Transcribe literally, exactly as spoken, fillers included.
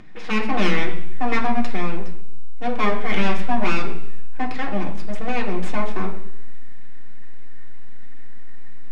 Fasanara, her mother returned, and though her eyes were red, her countenance was more than soulful.